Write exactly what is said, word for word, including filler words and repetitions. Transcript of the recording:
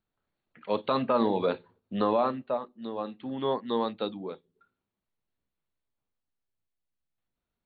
ottantanove, novanta, novantuno, novantadue.